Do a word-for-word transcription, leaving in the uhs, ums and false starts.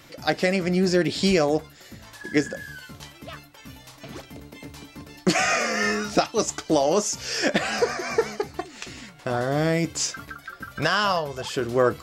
I can't even use her to heal because the... that was close. Alright. Now this should work